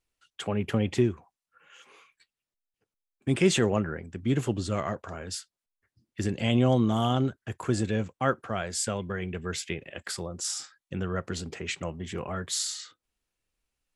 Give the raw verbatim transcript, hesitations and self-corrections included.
twenty twenty-two. In case you're wondering, the Beautiful Bizarre Art Prize is an annual non-acquisitive art prize celebrating diversity and excellence in the representational visual arts